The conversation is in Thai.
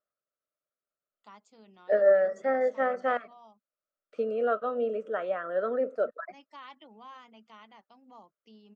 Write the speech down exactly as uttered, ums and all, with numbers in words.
การ์ดเชิญเนาะ เออ อย่างใเช่ ช่น ๆ ๆ ๆ แล้ๆ วก็ ทีนี้เราต้องมีลิสต์หลายอย่างเลย เราต้องรีบจดไว้ ในการ์ด หนูว่าในการ์ดอะต้องบอกธีม